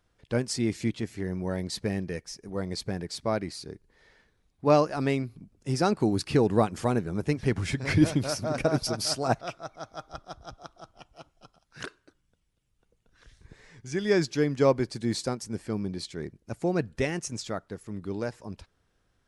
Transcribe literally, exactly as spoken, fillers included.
Don't see a future for him wearing spandex, wearing a spandex Spidey suit. Well, I mean, his uncle was killed right in front of him. I think people should give him some, cut him some slack. Zillio's dream job is to do stunts in the film industry. A former dance instructor from Guelph, Ontario.